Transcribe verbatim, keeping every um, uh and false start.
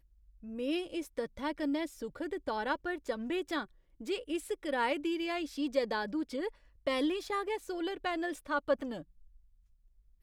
में इस तत्थै कन्नै सुखद तौरा पर चंभे च आं जे इस कराए दी रिहायशी जैदादु च पैह्लें शा गै सोलर पैनल स्थापत न।